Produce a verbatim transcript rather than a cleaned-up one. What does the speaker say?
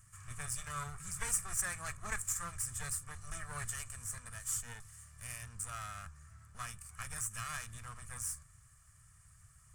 Because, you know, he's basically saying, like, what if Trunks just went Leroy Jenkins into that shit and, uh, like, I guess died, you know, because